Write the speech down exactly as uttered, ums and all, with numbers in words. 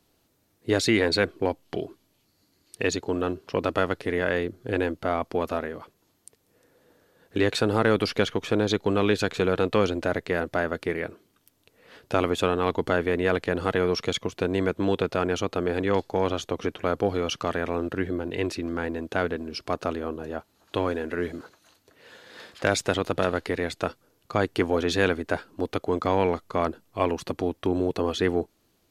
Ja siihen se loppuu. Esikunnan sotapäiväkirja ei enempää apua tarjoa. Lieksan harjoituskeskuksen esikunnan lisäksi löydän toisen tärkeän päiväkirjan. Talvisodan alkupäivien jälkeen harjoituskeskusten nimet muutetaan ja sotamiehen joukko-osastoksi tulee Pohjois-Karjalan ryhmän ensimmäinen täydennyspataljoona ja toinen ryhmä. Tästä sotapäiväkirjasta kaikki voisi selvitä, mutta kuinka ollakaan, alusta puuttuu muutama sivu